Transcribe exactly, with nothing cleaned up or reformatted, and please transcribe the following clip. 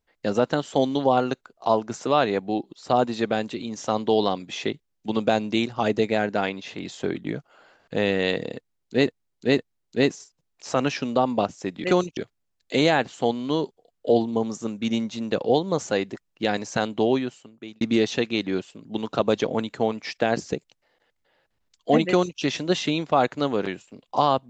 Ya zaten sonlu varlık algısı var ya, bu sadece bence insanda olan bir şey. Bunu ben değil, Heidegger de aynı şeyi söylüyor. Ee, ve ve ve sana şundan bahsediyor. iki on üç. Eğer sonlu olmamızın bilincinde olmasaydık, yani sen doğuyorsun, belli bir yaşa geliyorsun. Bunu kabaca on iki on üç dersek, on iki on üç yaşında şeyin farkına varıyorsun. Aa,